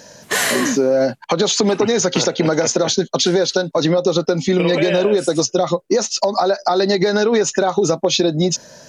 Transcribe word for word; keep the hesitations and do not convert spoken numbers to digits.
Więc, e, chociaż w sumie to nie jest jakiś taki mega straszny, znaczy wiesz, ten, chodzi mi o to, że ten film no nie jest. generuje tego strachu. Jest on, ale, ale nie generuje strachu za pośrednictwem